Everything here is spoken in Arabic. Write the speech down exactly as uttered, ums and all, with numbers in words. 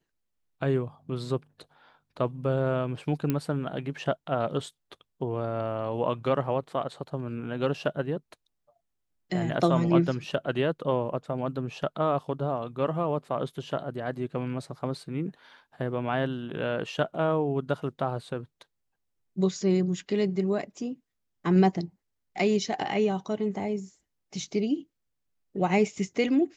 ايوه بالظبط. طب آه، مش ممكن مثلا اجيب شقة قسط و... واجرها وادفع قسطها من ايجار الشقة ديت؟ آه يعني ادفع طبعا مقدم ينفع. الشقة ديت، اه ادفع مقدم الشقة، اخدها اجرها وادفع قسط الشقة دي عادي كمان مثلا خمس سنين، هيبقى معايا ال- الشقة والدخل بتاعها ثابت. بص، هي مشكلة دلوقتي عامة، أي شقة أي عقار أنت عايز تشتريه وعايز تستلمه،